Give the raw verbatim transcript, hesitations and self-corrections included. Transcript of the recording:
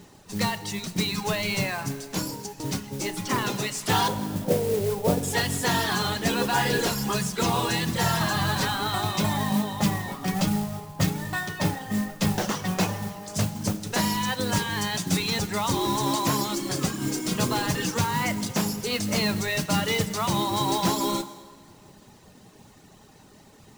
Got to beware. It's time we stop. Hey, what's that sound? Everybody look what's going down. Bad lines being drawn. Nobody's right if everybody's wrong.